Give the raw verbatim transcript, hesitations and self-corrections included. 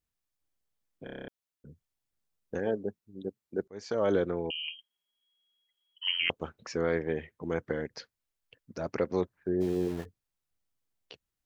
É, é, de- de- depois você olha no mapa que você vai ver como é perto. Dá pra você